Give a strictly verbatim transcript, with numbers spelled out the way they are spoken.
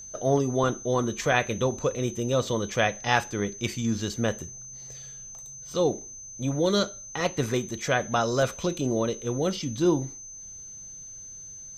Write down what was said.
the only one on the track, and don't put anything else on the track after it if you use this method. So you want to activate the track by left clicking on it, and once you do,